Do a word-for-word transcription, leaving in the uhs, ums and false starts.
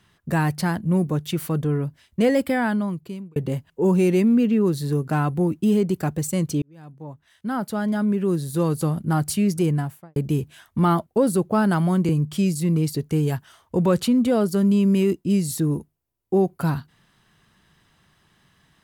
ga-acha n'ụbọchị fọdụrụ. N'elekere anọ nke mgbede, ohere mmiri ozuzo ga-abụ ihe dịka pasentị iri abụọ, na-atụ anya mmiri ozuzo ọzọ na Tuesday na Friday, ma ozokwa na Monday nke izu na-esote ya. Ụbọchị ndị ọzọ n'ime izu ụka